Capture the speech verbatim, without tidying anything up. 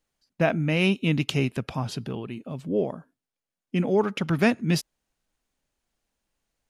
that may indicate the possibility of war. In order to prevent mis-